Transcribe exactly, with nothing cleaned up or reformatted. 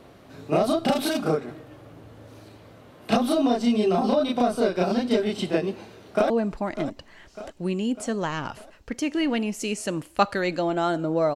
나서 탑승 거려. 탑승 마진이 나로니 파서 가는 제리 치다니. So important. We need to laugh, particularly when you see some fuckery going on in the world.